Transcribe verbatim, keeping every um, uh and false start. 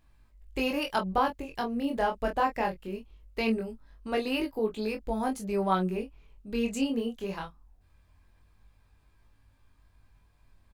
ਤੇਰੇ ਅੱਬਾ ਤੇ ਅੰਮੀ ਦਾ ਪਤਾ ਕਰਕੇ ਤੈਨੂੰ ਮਲੇਰਕੋਟਲੇ ਪਹੁੰਚ ਦਿਓਵਾਂਗੇ, ਬੇਜੀ ਨੇ ਕੀਹਾ.